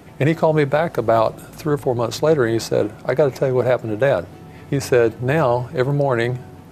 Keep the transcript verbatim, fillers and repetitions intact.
And he called me back about three or four months later and he said, I got to tell you what happened to Dad. He said, now every morning